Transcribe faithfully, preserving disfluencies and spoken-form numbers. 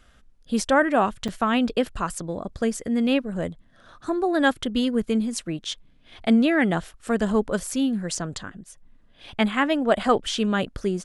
He started off to find, if possible, a place in the neighborhood, humble enough to be within his reach, and near enough for the hope of seeing her sometimes, and having what help she might please